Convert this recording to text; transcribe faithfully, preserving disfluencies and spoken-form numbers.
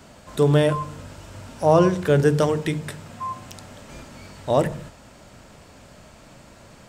तो मैं ऑल कर देता हूँ टिक, और